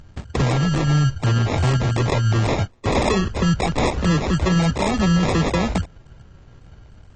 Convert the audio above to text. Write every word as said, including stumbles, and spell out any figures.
C'est une pratique supplémentaire nécessaire.